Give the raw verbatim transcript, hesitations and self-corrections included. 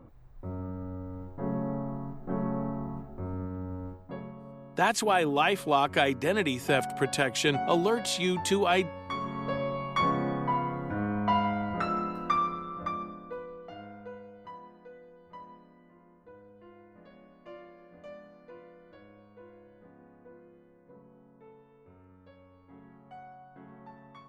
That's why LifeLock Identity Theft Protection alerts you to identity.